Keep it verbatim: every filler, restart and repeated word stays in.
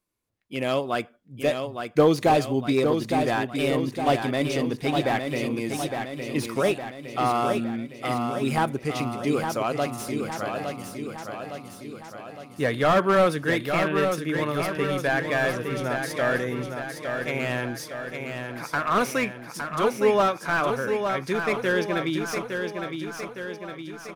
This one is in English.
You know, like you that, know, like those guys you know, will be like able to do that, and like you mentioned, the piggyback thing is is great. Um, and we have the pitching to do it, so I'd like to see it. I'd like to see it. I'd like to see it. Yeah, Yarbrough is a great candidate to be one of those piggyback guys if he's not starting. And and honestly, don't rule out Kyle Hurt. I do think there is going to be. Think there is going to be. Think there is going to be.